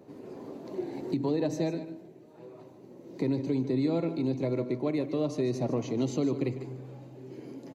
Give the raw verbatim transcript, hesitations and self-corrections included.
y poder hacer que nuestro interior y nuestra agropecuaria toda se desarrolle, no solo crezca.